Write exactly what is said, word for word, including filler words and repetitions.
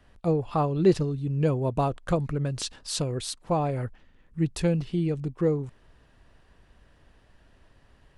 "Oh, how little you know about compliments, Sir Squire," returned he of the Grove.